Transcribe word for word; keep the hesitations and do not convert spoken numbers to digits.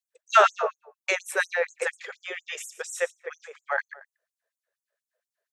No, it's a it's a community specifically for